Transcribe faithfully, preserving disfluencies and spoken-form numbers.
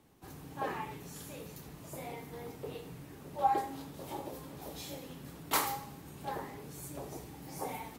One, two, three, four, five, six, seven.